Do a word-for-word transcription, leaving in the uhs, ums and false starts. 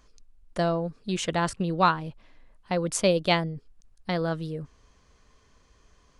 Though you should ask me why, I would say again, I love you.